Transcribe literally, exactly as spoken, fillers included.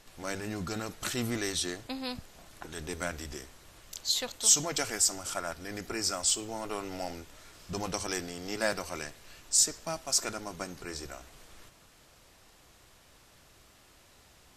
mooy nañu gën a privilégier le débat d'idées. surtout su ma joxee sama xalaat ne ni président su ma doon moom du ma doxalee nii nii lay doxalee c'est pas parce que dama bañ président